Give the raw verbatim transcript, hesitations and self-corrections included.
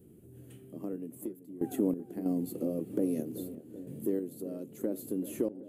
one hundred fifty or two hundred pounds of bands. There's uh, Treston Schultz,